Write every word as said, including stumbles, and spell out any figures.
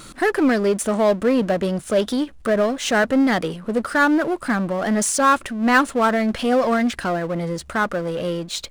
Herkimer leads the whole breed by being flaky, brittle, sharp, and nutty, with a crumb that will crumble and a soft, mouth-watering pale orange color when it is properly aged.